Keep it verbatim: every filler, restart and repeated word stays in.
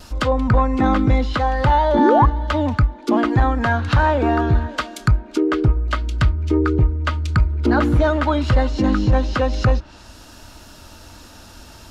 Mbona umeshalala, mbona una haya, nafsi yangu isha sha sha sha sha.